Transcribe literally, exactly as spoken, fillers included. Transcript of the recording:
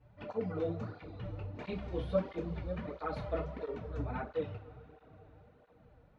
खूब लोग दीप उत्सव के रूप में प्रकाश पर्व के रूप में मनाते हैं।